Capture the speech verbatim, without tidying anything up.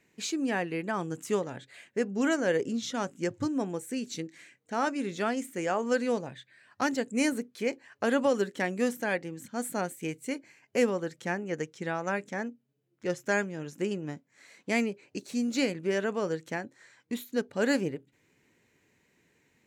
yerleşim yerlerini anlatıyorlar ve buralara inşaat yapılmaması için tabiri caizse yalvarıyorlar. Ancak ne yazık ki araba alırken gösterdiğimiz hassasiyeti ev alırken ya da kiralarken göstermiyoruz, değil mi? Yani ikinci el bir araba alırken üstüne para verip